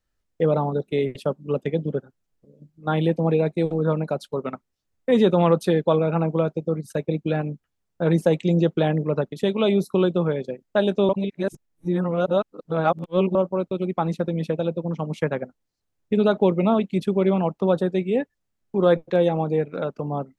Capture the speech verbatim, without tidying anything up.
এবার আমাদেরকে এই সবগুলা থেকে দূরে থাকতে হবে, নাইলে তোমার এরা কেউ ওই ধরনের কাজ করবে না। এই যে তোমার হচ্ছে কলকারখানা গুলাতে তো রিসাইকেল প্ল্যান, রিসাইক্লিং যে প্ল্যান্ট গুলো থাকে সেগুলো ইউজ করলেই তো হয়ে যায়, তাহলে তো গ্যাস ব্যবহার করার পরে তো যদি পানির সাথে মিশে তাহলে তো কোনো সমস্যাই থাকে না। কিন্তু তা করবে না, ওই কিছু পরিমাণ অর্থ বাঁচাইতে গিয়ে পুরোটাই আমাদের আহ, তোমার